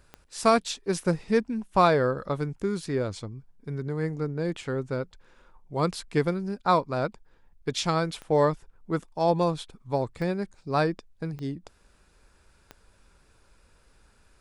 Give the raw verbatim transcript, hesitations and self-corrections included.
Such is the hidden fire of enthusiasm in the New England nature that, once given an outlet, it shines forth with almost volcanic light and heat.